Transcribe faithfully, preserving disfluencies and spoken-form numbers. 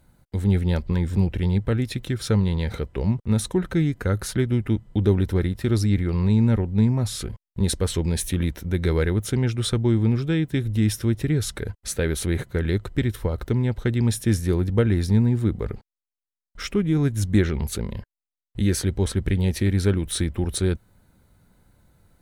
В невнятной внутренней политике, в сомнениях о том, насколько и как следует удовлетворить разъяренные народные массы. Неспособность элит договариваться между собой вынуждает их действовать резко, ставя своих коллег перед фактом необходимости сделать болезненный выбор. Что делать с беженцами? Если после принятия резолюции Турция